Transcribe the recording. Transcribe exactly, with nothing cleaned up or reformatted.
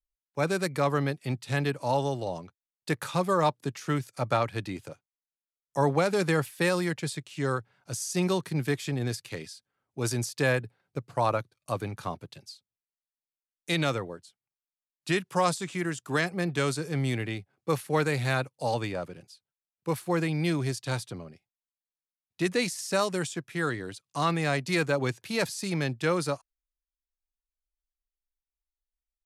whether the government intended all along to cover up the truth about Haditha, or whether their failure to secure a single conviction in this case was instead the product of incompetence. In other words, did prosecutors grant Mendoza immunity before they had all the evidence, before they knew his testimony? Did they sell their superiors on the idea that with P F C Mendoza